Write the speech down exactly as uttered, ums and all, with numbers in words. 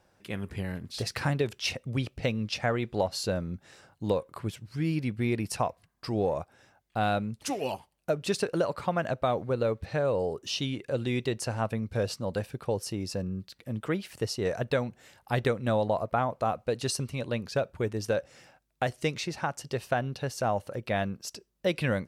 in appearance. This kind of ch- weeping cherry blossom look was really, really top drawer. Um, drawer. Uh, just a, a little comment about Willow Pill. She alluded to having personal difficulties and, and grief this year. I don't, I don't know a lot about that, but just something it links up with is that I think she's had to defend herself against ignorant